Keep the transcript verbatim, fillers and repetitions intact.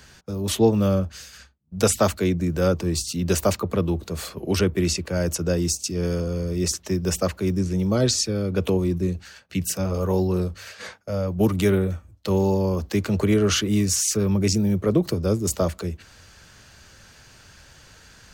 условно, доставка еды, да, то есть и доставка продуктов уже пересекается, да, есть, э, если ты доставкой еды занимаешься, готовой еды, пицца, роллы, э, бургеры, то ты конкурируешь и с магазинами продуктов, да, с доставкой.